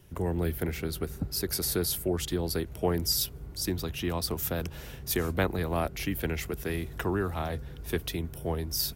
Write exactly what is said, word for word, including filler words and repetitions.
Gormley finishes with six assists, four steals, eight points. Seems like she also fed Sierra Bentley a lot. She finished with a career-high fifteen points.